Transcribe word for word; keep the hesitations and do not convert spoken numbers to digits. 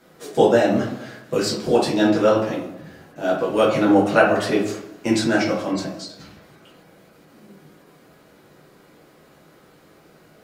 for them, both supporting and developing, uh, but work in a more collaborative international context.